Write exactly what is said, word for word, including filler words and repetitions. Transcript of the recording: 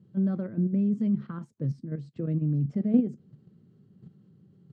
Another amazing hospice nurse joining me today is